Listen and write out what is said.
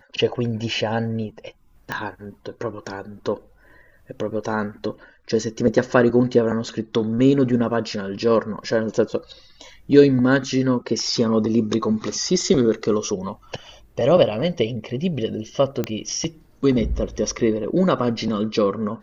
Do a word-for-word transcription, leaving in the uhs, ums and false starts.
Cioè quindici anni è tanto, è proprio tanto, è proprio tanto. Cioè se ti metti a fare i conti avranno scritto meno di una pagina al giorno. Cioè nel senso, io immagino che siano dei libri complessissimi perché lo sono. Però veramente è incredibile del fatto che se vuoi metterti a scrivere una pagina al giorno